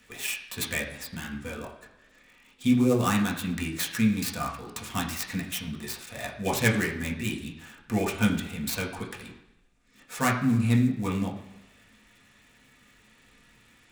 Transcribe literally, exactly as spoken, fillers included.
wish to spare this man Verloc. He will, I imagine, be extremely startled to find his connection with this affair, whatever it may be, brought home to him so quickly. Frightening him will not